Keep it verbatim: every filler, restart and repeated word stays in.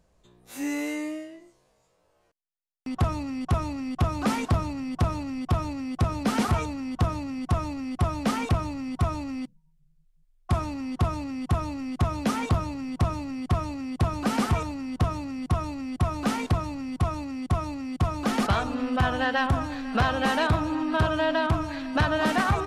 Ba-da-dum, ba-da-dum, ba-da-dum, ba-da-dum, ba-da-dum.